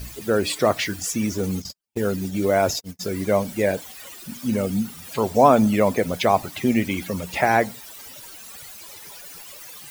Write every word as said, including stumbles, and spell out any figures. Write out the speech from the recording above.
very structured seasons here in the U S, and so you don't get, you know, for one, you don't get much opportunity from a tag